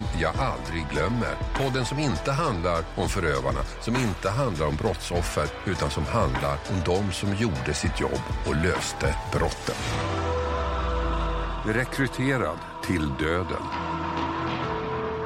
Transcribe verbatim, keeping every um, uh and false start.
Jag aldrig glömmer. Podden som inte handlar om förövarna, som inte handlar om brottsoffer, utan som handlar om de som gjorde sitt jobb och löste brotten. Rekryterad till döden.